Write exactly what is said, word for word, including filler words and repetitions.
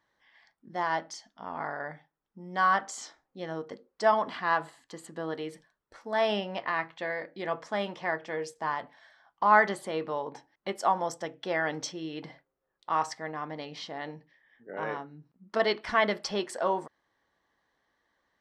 that are not, you know, that don't have disabilities, playing actor, you know, playing characters that are disabled, it's almost a guaranteed Oscar nomination. Right. Um, but it kind of takes over.